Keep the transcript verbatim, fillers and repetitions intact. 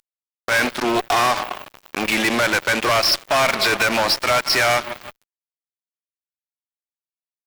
pentru a, în ghilimele, pentru a sparge demonstrația